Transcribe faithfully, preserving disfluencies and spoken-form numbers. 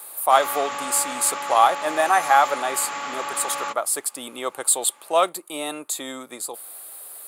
five volt D C supply, and then I have a nice NeoPixel strip, about sixty NeoPixels, plugged into these little